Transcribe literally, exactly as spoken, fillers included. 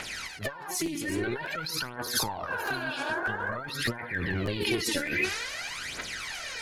That season, the Metro Stars squad finished their worst record in league history.